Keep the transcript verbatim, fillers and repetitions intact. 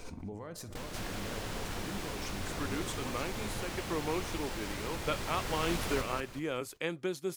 Бывают ситуации, produced a ninety second promotional video that outlines their ideas and business